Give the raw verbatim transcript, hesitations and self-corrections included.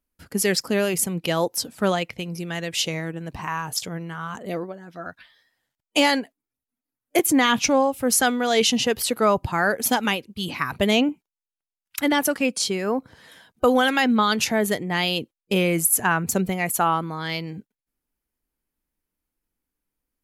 because there's clearly some guilt for like things you might have shared in the past or not or whatever. And it's natural for some relationships to grow apart. So that might be happening. And that's okay too. But one of my mantras at night is um, something I saw online.